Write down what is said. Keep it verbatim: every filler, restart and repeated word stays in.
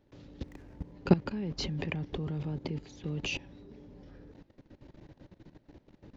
какая температура воды в сочи